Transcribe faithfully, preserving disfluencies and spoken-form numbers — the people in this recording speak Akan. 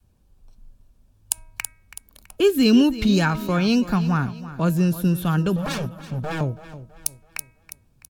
Izi mu pia afroyin ka ho a ozinsunsuando bow.